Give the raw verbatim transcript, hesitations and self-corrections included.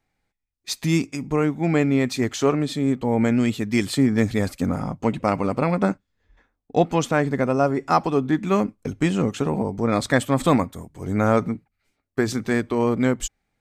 Στη προηγούμενη έτσι εξόρμηση το μενού είχε ντι ελ σι, δεν χρειάστηκε να πω και πάρα πολλά πράγματα. Όπως θα έχετε καταλάβει από τον τίτλο, ελπίζω, ξέρω εγώ, μπορεί να σκάσει στον αυτόματο, μπορεί να παίζετε το νέο επεισόδιο